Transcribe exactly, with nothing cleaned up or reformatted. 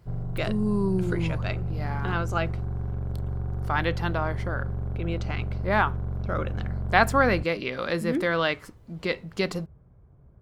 get Ooh, free shipping. Yeah. And I was like, find a ten dollars shirt. Give me a tank. Yeah. Throw it in there. That's where they get you, is mm-hmm. if they're like, get get to